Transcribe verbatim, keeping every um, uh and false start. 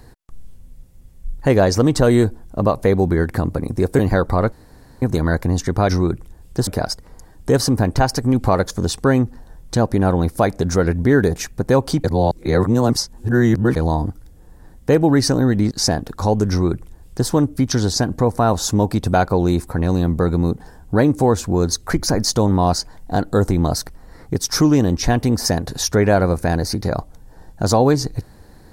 Hey guys, let me tell you about Fable Beard Company, the official hair product of the American History Podcast. This podcast. They have some fantastic new products for the spring to help you not only fight the dreaded beard itch, but they'll keep it long, long. Fable recently released a scent called the Druid. This one features a scent profile of smoky tobacco leaf, carnelian bergamot, rainforest woods, creekside stone moss, and earthy musk. It's truly an enchanting scent straight out of a fantasy tale. As always,